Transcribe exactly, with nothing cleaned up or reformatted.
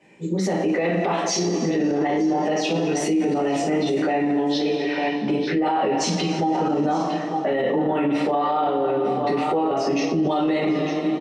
Du coup, ça fait quand même partie de mon alimentation. Je sais que dans la semaine, je vais quand même manger des plats euh, typiquement colombiens, euh, au moins une fois, euh, deux fois, parce que du coup, moi-même,